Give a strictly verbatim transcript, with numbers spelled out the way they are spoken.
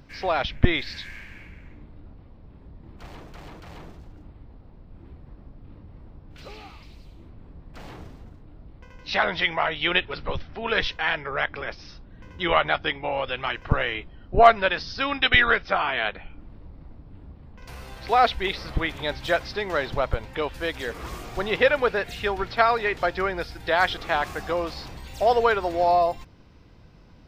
slash beast. Challenging my unit was both foolish and reckless. You are nothing more than my prey, one that is soon to be retired. Slash Beast is weak against Jet Stingray's weapon, go figure. When you hit him with it, he'll retaliate by doing this dash attack that goes all the way to the wall,